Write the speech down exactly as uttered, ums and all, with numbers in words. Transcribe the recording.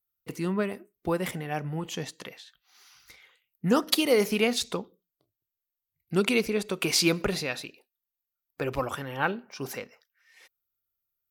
incertidumbre puede generar mucho estrés. No quiere decir esto, no quiere decir esto que siempre sea así, pero por lo general sucede.